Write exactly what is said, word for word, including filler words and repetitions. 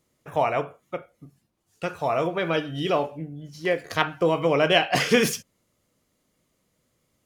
ขอแล้วก็ ถ้าขอแล้วก็ไม่มาอย่างงี้หรอก เหี้ย คันตัวไปหมดแล้วเนี่ย